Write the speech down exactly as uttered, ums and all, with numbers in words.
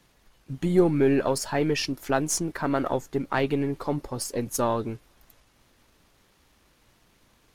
Biomüll aus heimischen Pflanzen kann man auf dem eigenen Kompost entsorgen.